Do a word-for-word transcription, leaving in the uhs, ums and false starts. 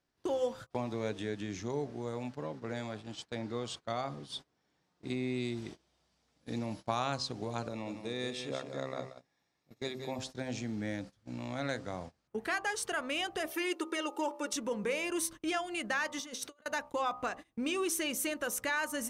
Quando é dia de jogo, é um problema. A gente tem dois carros e, e não passa, o guarda não, não deixa, deixa aquela, aquele constrangimento. Não é legal. O cadastramento é feito pelo Corpo de Bombeiros e a unidade gestora da Copa. mil e seiscentas casas